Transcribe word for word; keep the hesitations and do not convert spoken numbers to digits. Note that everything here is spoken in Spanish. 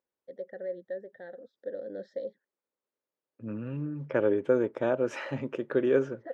de carreritas de carros, pero no sé. Mm, carreritas de carros, qué curioso.